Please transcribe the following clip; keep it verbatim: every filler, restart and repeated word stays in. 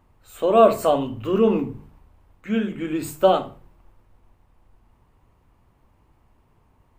Sorarsam durum gül gülistan.